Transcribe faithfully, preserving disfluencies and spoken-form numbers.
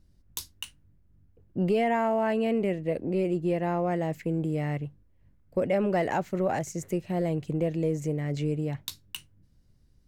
Gerawa nyandirde geɗi gerawa wala findi yari ko ɗemgal Afro Assistic Halanki nder lesdi Nigeria.